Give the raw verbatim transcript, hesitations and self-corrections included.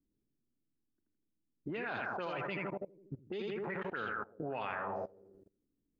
Yeah, so I think big picture wise,